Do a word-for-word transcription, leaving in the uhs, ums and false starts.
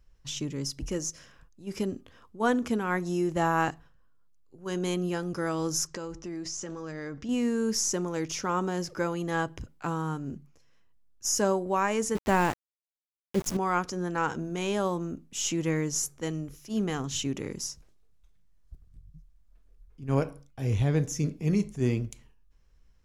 shooters, because you can, one can argue that women, young girls go through similar abuse, similar traumas growing up. Um, so why is it that it's more often than not male shooters than female shooters? You know what? I haven't seen anything